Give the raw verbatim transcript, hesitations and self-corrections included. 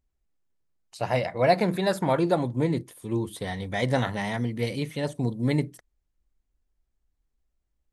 صحيح، ولكن في ناس مريضة مدمنة فلوس، يعني بعيدا عن هيعمل بيها ايه، في ناس مدمنة